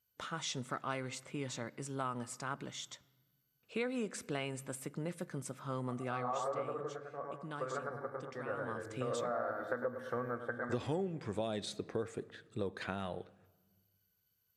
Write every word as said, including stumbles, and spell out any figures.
passion for Irish theatre is long established. Here he explains the significance of home on the Irish stage, igniting the drama of theatre. The home provides the perfect locale.